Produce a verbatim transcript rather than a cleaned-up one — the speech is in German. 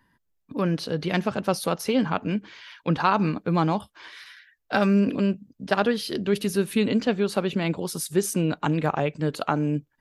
und äh, die einfach etwas zu erzählen hatten und haben immer noch. Ähm, und dadurch, durch diese vielen Interviews habe ich mir ein großes Wissen angeeignet an